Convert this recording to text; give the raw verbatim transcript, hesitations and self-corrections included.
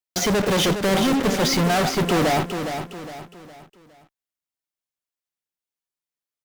La seva trajectòria professional situarà.